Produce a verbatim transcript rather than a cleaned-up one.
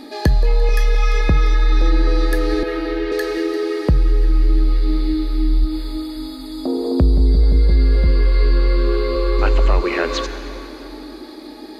I thought we had some